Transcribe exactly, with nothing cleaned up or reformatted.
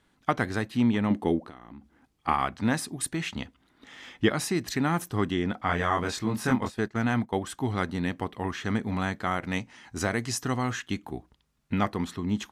A tak zatím jenom koukám. A dnes úspěšně. Je asi třináct hodin a já ve sluncem osvětleném kousku hladiny pod olšemi u mlékárny zaregistroval štiku. Na tom sluníčku